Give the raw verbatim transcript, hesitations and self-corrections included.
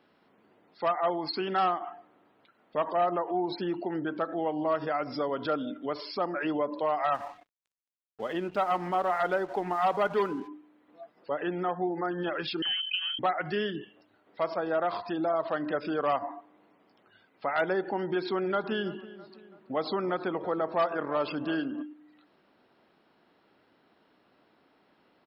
فأوصنا فقال أوصيكم بتقوى الله عز وجل والسمع والطاعة. وإن تأمر عليكم عبد فإنه من يعش بعدي فسيرى اختلافا كثيرا، فعليكم بسنتي وسنة الخلفاء الراشدين